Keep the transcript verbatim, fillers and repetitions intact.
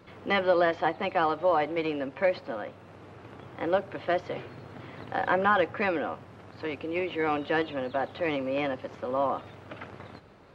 Nevertheless, I think I'll avoid meeting them personally. And look, Professor, uh, I'm not a criminal, so you can use your own judgment about turning me in if it's the law.